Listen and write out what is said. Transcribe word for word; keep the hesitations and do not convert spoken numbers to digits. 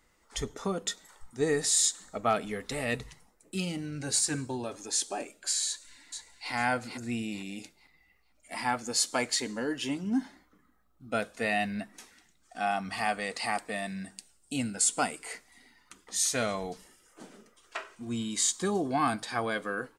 to put this about you're dead in the symbol of the spikes. Have the have the spikes emerging, but then um, have it happen in the spike. So we still want, however,